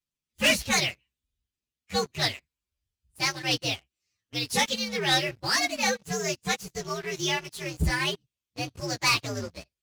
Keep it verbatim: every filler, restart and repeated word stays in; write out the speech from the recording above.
First cutter. Coat cutter. That one right there. We're going to chuck it in the rotor, bottom it out until it touches the motor or the armature inside, then pull it back a little bit.